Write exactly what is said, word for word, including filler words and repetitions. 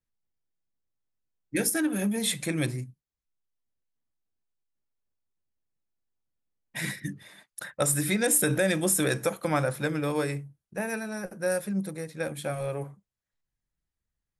يا اسطى انا ما بحبش الكلمه دي. اصل في ناس صدقني بص بقت تحكم على الافلام اللي هو ايه، لا لا لا لا ده فيلم تجاري لا مش هروح.